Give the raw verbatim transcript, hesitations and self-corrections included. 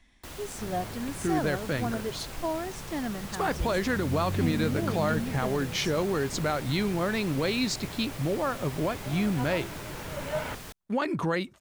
He slept in the through their fingers. One of its poorest tenement houses. It's my pleasure to welcome you to the Clark Howard Show, where it's about you learning ways to keep more of what you make. One great